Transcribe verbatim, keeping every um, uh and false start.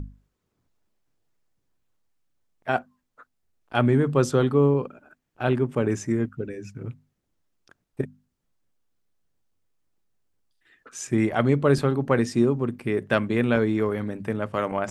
A, a mí me pasó algo, algo parecido con eso. Te- Sí, a mí me pareció algo parecido porque también la vi obviamente en la farmacia.